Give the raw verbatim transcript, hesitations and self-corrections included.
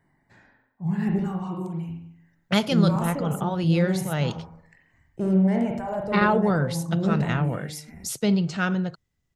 I can look back on all the years, like hours upon hours, spending time in the